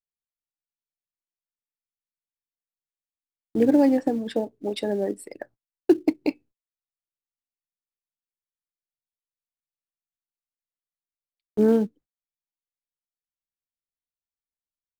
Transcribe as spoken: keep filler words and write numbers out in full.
Yo creo que yo sé mucho, mucho de medicina. Mm,